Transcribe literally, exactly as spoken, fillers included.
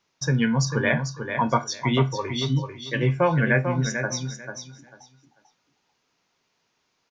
l'enseignement scolaire, en particulier pour les filles, et réforme l'administration.